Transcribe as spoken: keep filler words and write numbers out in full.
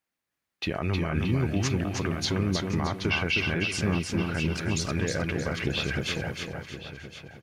Die Anomalien rufen die Produktion magmatischer Schmelzen und Vulkanismus an der Erdoberfläche hervor.